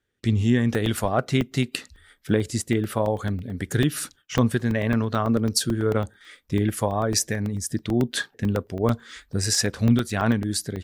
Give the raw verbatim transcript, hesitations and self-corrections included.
bin hier in der L V A tätig. Vielleicht ist die L V A auch ein, ein Begriff schon für den einen oder anderen Zuhörer. Die L V A ist ein Institut, ein Labor, das es seit hundert Jahren in Österreich